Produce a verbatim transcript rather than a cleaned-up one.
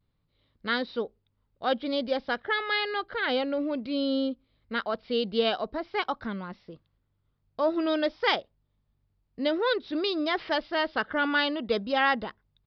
Nanso, ɔdwene deɛ sakraman no kaeɛ no ho din na ɔtee deɛ ɔpɛ sɛ ɔka no ase. Ohunu no sɛ, ne ho ntumi nyɛ fɛ sɛ sakraman no da biara da.